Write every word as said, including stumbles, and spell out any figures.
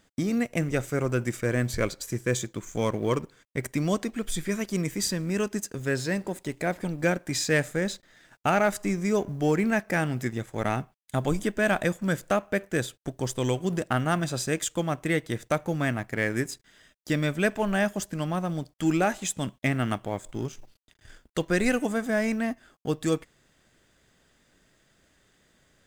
Είναι ενδιαφέροντα differentials στη θέση του forward. Εκτιμώ ότι η πλειοψηφία θα κινηθεί σε Μίροτιτς, Βεζένκοφ και κάποιον guard της Έφες. Άρα αυτοί οι δύο μπορεί να κάνουν τη διαφορά. Από εκεί και πέρα έχουμε επτά παίκτες που κοστολογούνται ανάμεσα σε έξι κόμμα τρία και επτά κόμμα ένα credits και με βλέπω να έχω στην ομάδα μου τουλάχιστον έναν από αυτούς. Το περίεργο βέβαια είναι ότι ο